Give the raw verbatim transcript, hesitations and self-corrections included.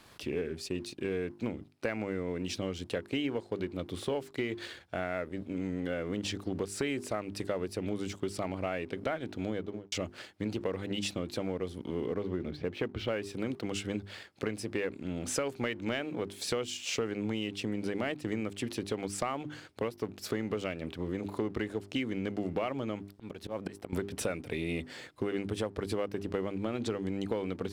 всі, ну, темою нічного життя Києва, ходить на тусовки, в інші клубаси, сам цікавиться музичкою, сам грає і так далі. Тому я думаю, що він типу, органічно у цьому розвинувся. Я взагалі пишаюся ним, тому що він, в принципі, self-made man, от все, що він вміє, чим він займається, він навчився цьому сам, просто своїм бажанням. Типу, він, коли приїхав в Київ, він не був барменом, працював десь там в епіцентрі. І коли він почав працювати типу, івент-менеджером, він ніколи не працював